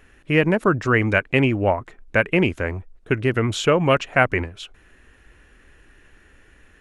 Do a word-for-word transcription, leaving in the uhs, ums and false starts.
He had never dreamed that any walk, that anything, could give him so much happiness.